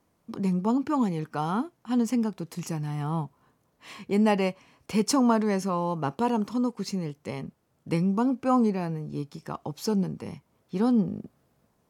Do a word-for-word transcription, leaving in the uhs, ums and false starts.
냉방병 아닐까 하는 생각도 들잖아요. 옛날에 대청마루에서 맞바람 터놓고 지낼 땐 냉방병이라는 얘기가 없었는데 이런